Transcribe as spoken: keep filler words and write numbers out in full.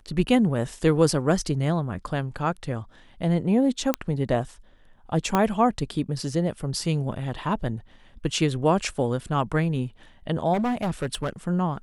To begin with, there was a rusty nail in my clam cocktail, and it nearly choked me to death. I tried hard to keep Missus Innet from seeing what had happened, but she is watchful if not brainy, and all my efforts went for naught.